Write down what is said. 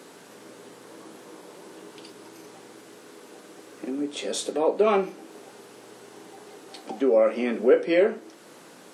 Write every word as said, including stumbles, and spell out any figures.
And we're just about done. Do our hand whip here.